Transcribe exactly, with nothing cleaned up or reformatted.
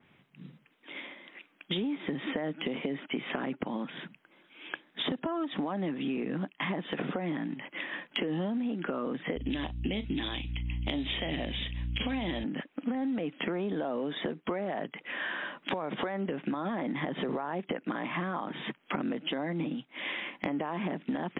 Jesus said to his disciples, "Suppose one of you has a friend to whom he goes at midnight and says, 'Friend, lend me three loaves of bread, for a friend of mine has arrived at my house from a journey, and I have nothing